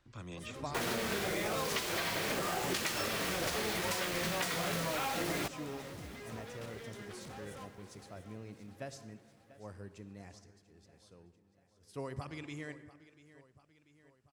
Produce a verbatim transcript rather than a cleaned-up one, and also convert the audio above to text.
Pamięć. And that Taylor attempted to secure one point six five million dollars investment for her gymnastics business. So the story probably going to be hearing.